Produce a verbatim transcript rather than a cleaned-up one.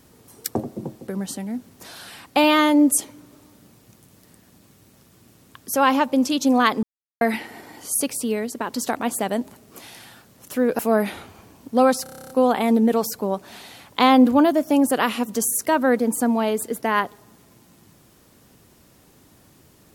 Boomer Sooner. And so I have been teaching Latin for six years, about to start my seventh, through for lower school and middle school. And one of the things that I have discovered in some ways is that